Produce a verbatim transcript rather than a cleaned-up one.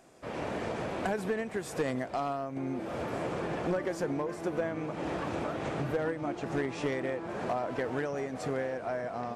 has been interesting. Um, like I said, most of them very much appreciate it, uh, get really into it. I, um,